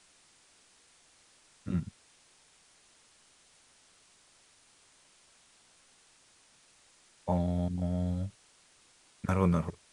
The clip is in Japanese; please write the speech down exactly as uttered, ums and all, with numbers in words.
うん。ああ、なるほど、なるほど。